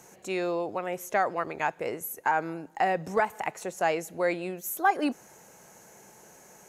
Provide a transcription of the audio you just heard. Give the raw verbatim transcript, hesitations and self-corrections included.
do when I start warming up is um, a breath exercise where you slightly